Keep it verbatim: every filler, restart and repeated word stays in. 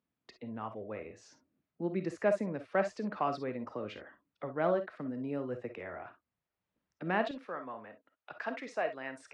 in novel ways. We'll be discussing the Freston Causewayed Enclosure, a relic from the Neolithic era. Imagine for a moment a countryside landscape